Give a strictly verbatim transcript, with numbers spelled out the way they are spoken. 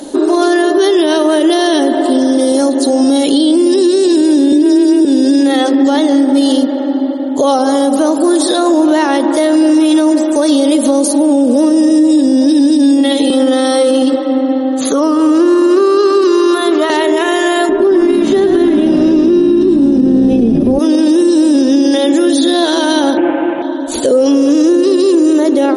قال بلى ولكن ليطمئن قلبي. قال فخذ أربعة من الطير فصرهن إليك ثم اجعل على كل جبل منهن جزءا ثم دع